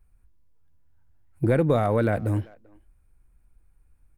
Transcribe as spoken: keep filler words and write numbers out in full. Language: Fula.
Garba wala ɗon.